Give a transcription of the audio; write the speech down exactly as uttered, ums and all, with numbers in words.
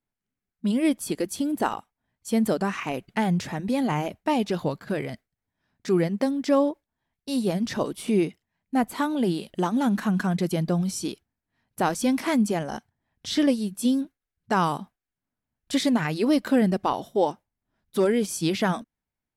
明日起个清早，先走到海岸船边来拜这伙客人。主人登舟，一眼瞅去，那舱里啷啷抗抗这件东西，早先看见了，吃了一惊，道：这是哪一位客人的宝货？昨日席上